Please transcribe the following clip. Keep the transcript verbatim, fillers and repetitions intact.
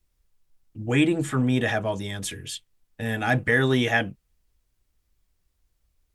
waiting for me to have all the answers. And I barely had